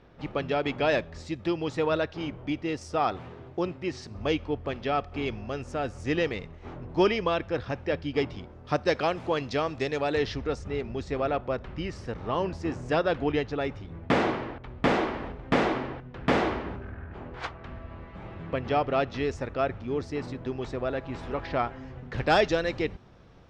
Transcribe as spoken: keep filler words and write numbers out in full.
कि पंजाबी गायक सिद्धू मूसेवाला की बीते साल उनतीस मई को पंजाब के मनसा जिले में गोली मारकर हत्या की गई थी। हत्याकांड को अंजाम देने वाले शूटर्स ने मूसेवाला पर तीस राउंड से ज्यादा गोलियां चलाई थी। पंजाब राज्य सरकार की ओर से सिद्धू मूसेवाला की सुरक्षा घटाए जाने के